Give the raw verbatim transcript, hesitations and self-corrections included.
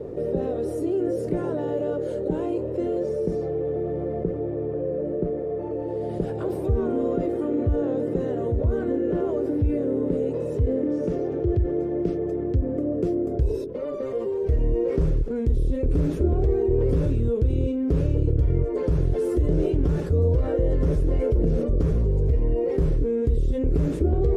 Mission control.